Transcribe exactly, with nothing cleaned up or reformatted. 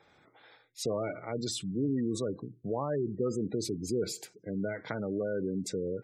So I, I just really was like, why doesn't this exist? And that kind of led into